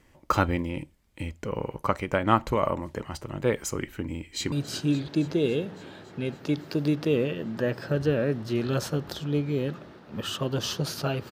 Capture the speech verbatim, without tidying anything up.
壁に、えー、とかけたいなとは思ってましたので、そういうふうにしました。মিছিলটিতে নেতৃত্ব দিতে দেখা যায় জেলা ছাত্রলীগের সদস্য সাইফ